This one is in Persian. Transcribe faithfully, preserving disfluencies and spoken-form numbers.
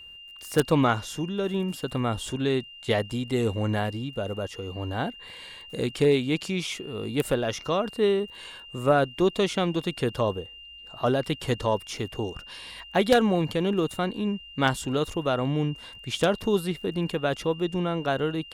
سه تا محصول داریم، سه تا محصول جدید هنری برای بچهای هنر که یکیش یه فلش کارته و دو تاش هم دو تا کتابه، حالت کتاب چطور. اگر ممکنه لطفاً این محصولات رو برامون بیشتر توضیح بدین که بچه‌ها بدونن قراره